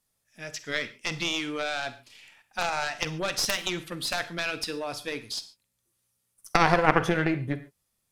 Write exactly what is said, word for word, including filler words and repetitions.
That's great. And do you, uh, uh, and what sent you from Sacramento to Las Vegas? I had an opportunity to